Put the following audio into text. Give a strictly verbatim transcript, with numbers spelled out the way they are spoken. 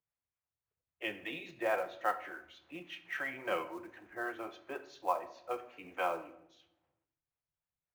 In these data structures, each tree node compares a bit slice of key values.